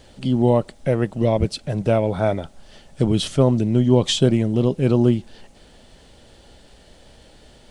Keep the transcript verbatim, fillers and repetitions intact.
Iggy Rourke, Eric Roberts, and Daryl Hannah. It was filmed in New York City and Little Italy.